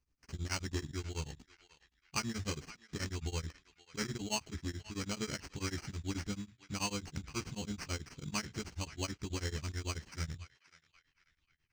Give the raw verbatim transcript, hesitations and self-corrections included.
and navigate your world. I'm your host, Daniel Boyd, ready to walk with you through another exploration of wisdom, knowledge, and personal insights that might just help light the way on your life journey.